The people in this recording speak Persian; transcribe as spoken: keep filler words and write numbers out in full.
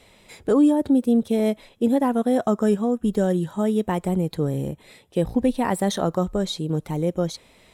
به او یاد میدیم که اینها در واقع آگاهی ها و بیداری های بدن توه که خوبه که ازش آگاه باشی، مطلع باش.